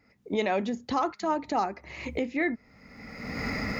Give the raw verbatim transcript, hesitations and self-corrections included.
You know, just talk, talk, talk. If you're